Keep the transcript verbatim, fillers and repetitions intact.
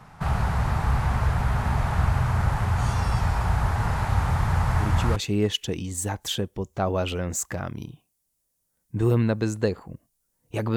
Wróciła się jeszcze i zatrzepotała rzęskami. Byłem na bezdechu. Jakby